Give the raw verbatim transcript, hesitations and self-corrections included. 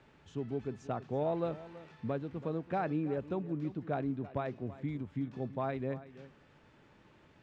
sou boca de sacola, mas eu tô falando carinho, né? É tão bonito o carinho do pai com o filho, filho com o pai, né?